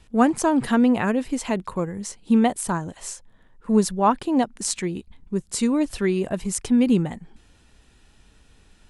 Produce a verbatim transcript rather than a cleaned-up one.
Once on coming out of his headquarters, he met Silas, who was walking up the street with two or three of his committeemen.